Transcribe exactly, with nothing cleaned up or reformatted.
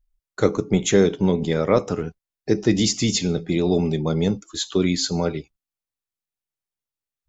Как отмечают многие ораторы, это действительно переломный момент в истории Сомали.